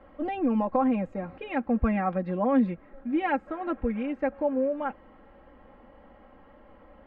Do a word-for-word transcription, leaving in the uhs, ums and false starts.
Nenhuma ocorrência. Quem acompanhava de longe via a ação da polícia como uma